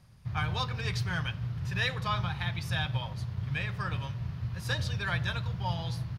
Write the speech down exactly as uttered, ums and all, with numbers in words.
All right, welcome to the experiment. Today we're talking about happy sad balls. You may have heard of them. Essentially, they're identical balls